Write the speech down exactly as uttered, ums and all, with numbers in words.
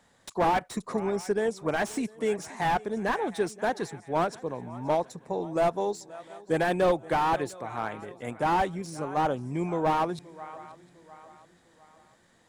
subscribe to coincidence. When I see things happening, not on just not just once, but on multiple levels, then I know God is behind it. And God uses a lot of numerology.